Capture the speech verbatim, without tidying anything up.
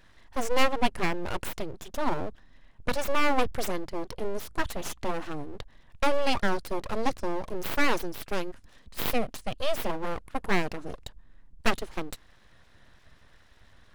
has never become extinct at all, but is now represented in the Scottish deerhound, only altered a little in size and strength to suit the easier work required of it, that of hunting.